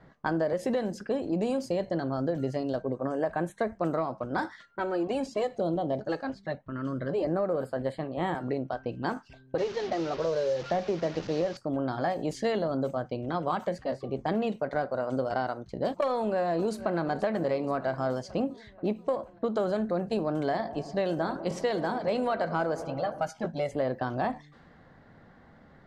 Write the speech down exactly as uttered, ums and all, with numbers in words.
அந்த ரெசிடென்ஸ்க்கு இதையும் சேர்த்து நம்ம வந்து டிசைனில் கொடுக்கணும். இல்லை கன்ஸ்ட்ரக்ட் பண்ணுறோம் அப்படின்னா நம்ம இதையும் சேர்த்து வந்து அந்த இடத்துல கன்ஸ்ட்ரக்ட் பண்ணணுன்றது என்னோட ஒரு சஜஷன். ஏன் அப்படின்னு பார்த்தீங்கன்னா இப்போ ரீசெண்ட் டைமில் கூட ஒரு தேர்ட்டி தேர்ட்டி ஃபைவ் இயர்ஸ்க்கு முன்னால் இஸ்ரேலில் வந்து பார்த்தீங்கன்னா வாட்டர் ஸ்கேர்சிட்டி, தண்ணீர் பற்றாக்குறை வந்து வர ஆரம்பிச்சுது. இப்போ அவங்க யூஸ் பண்ண மெத்தட் இந்த ரெயின் வாட்டர் ஹார்வெஸ்டிங். இப்போ டூ தௌசண்ட் டுவெண்ட்டி ஒன்ல இஸ்ரேல் தான் இஸ்ரேல் தான் ரெயின் வாட்டர் ஹார்வெஸ்டிங்கில் ஃபர்ஸ்ட் பிளேஸில் இருக்காங்க.